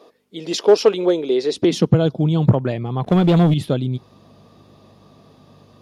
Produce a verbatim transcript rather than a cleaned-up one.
Il discorso lingua inglese spesso per alcuni è un problema, ma come abbiamo visto all'inizio